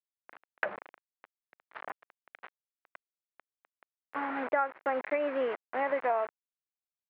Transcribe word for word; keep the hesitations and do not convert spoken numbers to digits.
Oh, my dog's going crazy. My other dog.